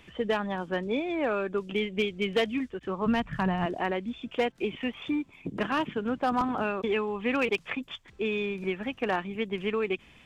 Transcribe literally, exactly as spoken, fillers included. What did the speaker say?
ces dernières années, euh, donc les, des, des adultes se remettre à la, à la bicyclette, et ceci grâce notamment euh, au vélo électrique. Et il est vrai que l'arrivée des vélos électriques